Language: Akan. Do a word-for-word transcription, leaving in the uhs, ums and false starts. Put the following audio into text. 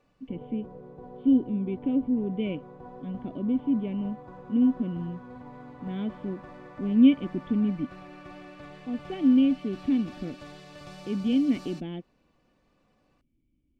kese tu mbeka huru de anka obesi dia no nunkanu na aso wenye ekutu ni bi osan nature kan ko ebien na eba